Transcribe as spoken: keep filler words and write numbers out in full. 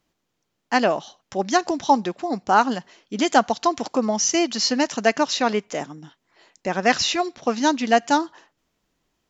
Alors, pour bien comprendre de quoi on parle, il est important pour commencer de se mettre d'accord sur les termes. Perversion provient du latin